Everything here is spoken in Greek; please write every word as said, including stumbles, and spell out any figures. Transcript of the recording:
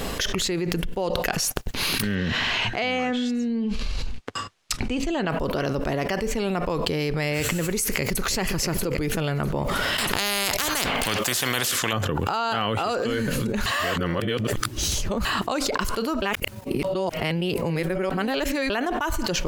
exclusivity του podcast. Mm. Ε, τι ήθελα να πω τώρα εδώ πέρα, κάτι ήθελα να πω και με εκνευρίστηκα και το ξέχασα αυτό που ήθελα να πω. Ε, ναι. Ότι είσαι μέρες φουλάνθρωπος. Α, όχι, όχι, αυτό το πλάκα το εννοεί ο μη δεν πρόβλημα, αλλά να πάθει το